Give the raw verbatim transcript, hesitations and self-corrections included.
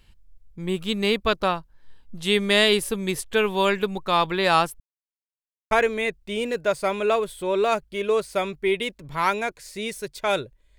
मिगी नेईं पता जे में इस मिस्टर वर्ल्ड मकाबले आस्तै घर में तीन दशमलव सोलह किलो संपीड़ित भाङक शीश छल।